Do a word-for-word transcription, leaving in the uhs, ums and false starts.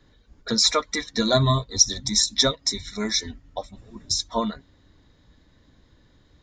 Constructive dilemma is the disjunctive version of modus ponens.